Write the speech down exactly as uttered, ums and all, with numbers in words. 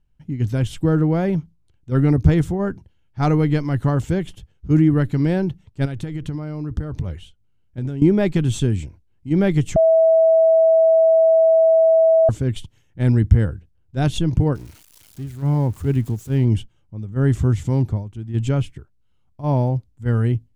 You get that squared away. They're going to pay for it. How do I get my car fixed? Who do you recommend? Can I take it to my own repair place? And then you make a decision. You make a choice. Fixed and repaired. That's important. These are all critical things on the very first phone call to the adjuster. All very